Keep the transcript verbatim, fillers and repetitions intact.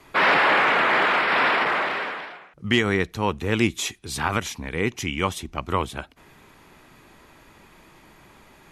Bio je to delić završne reči Josipa Broza.